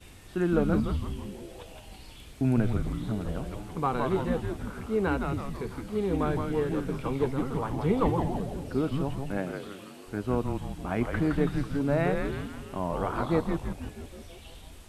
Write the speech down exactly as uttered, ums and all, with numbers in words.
스릴러는 부문에서 수상을 해요. 말하자면 이제 흑인나 아티스트, 흑인 음악의 어떤 경계선을 완전히 넘어. 그렇죠. 네. 그래서 마이클 잭슨의 어, 락의